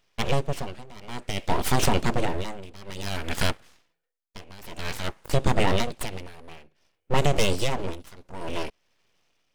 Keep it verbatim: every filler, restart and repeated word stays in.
เลือกผู้ส่งที่มาหน้าเตะต่อเข้าชมภาพยนตร์เรื่องนี้ได้ไม่ยากนะครับแต่น่าเสียดายครับที่ภาพยนตร์เรื่องเจมินาแมนไม่ได้เบย์เยี่ยมเหมือนคำโปรยเลย